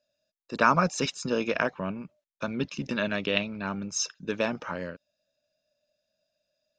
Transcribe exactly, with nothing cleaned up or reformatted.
Der damals sechzehnjährige Agron war Mitglied in einer Gang namens „The Vampires“.